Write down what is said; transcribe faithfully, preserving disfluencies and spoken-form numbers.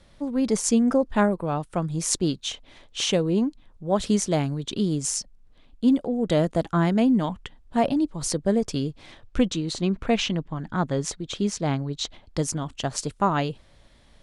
We'll read a single paragraph from his speech, showing what his language is, in order that I may not, by any possibility, produce an impression upon others which his language does not justify.